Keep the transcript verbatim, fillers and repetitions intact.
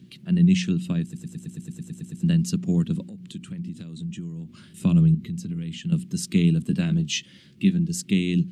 an initial five and then support of up to twenty thousand euro following consideration of the scale of the damage. Given the scale